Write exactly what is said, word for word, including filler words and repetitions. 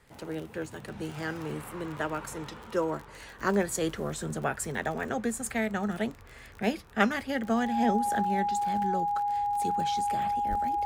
The realtor's not going to be hand me when that walks into the door. I'm going to say to her as soon as I walks in, I don't want no business card, no nothing, right? I'm not here to buy the house. I'm here just to have a look, see what she's got here, right?